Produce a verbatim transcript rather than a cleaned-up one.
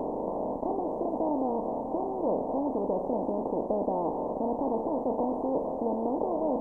拥有充足的现金储备的，那么它的上市公司也能够为